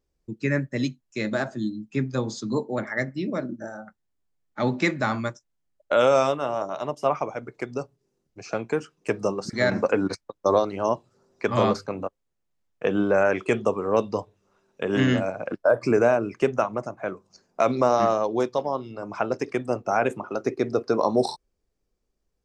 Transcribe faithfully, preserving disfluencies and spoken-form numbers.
وكده انت ليك بقى في الكبده والسجق والحاجات دي ولا؟ او الكبده عامه. آه انا انا بصراحه بحب الكبده، مش هنكر. كبده بجد. الاسكندر الاسكندراني، اه كبده اه. الاسكندراني، ال- الكبده بالرده، ال- امم. الاكل ده، الكبده عامه حلو. اما وطبعا محلات الكبده، انت عارف محلات الكبده بتبقى مخ